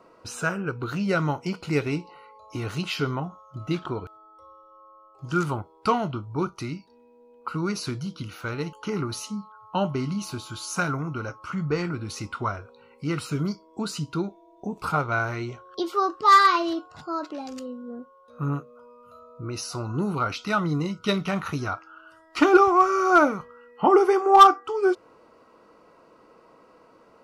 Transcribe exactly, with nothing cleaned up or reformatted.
salle brillamment éclairée et richement décorée. Devant tant de beauté, Chloé se dit qu'il fallait qu'elle aussi embellisse ce salon de la plus belle de ses toiles, et elle se mit aussitôt au travail. Il faut pas aller prendre la maison. Hum. Mais son ouvrage terminé, quelqu'un cria « Quelle horreur! Enlevez-moi tout de suite !»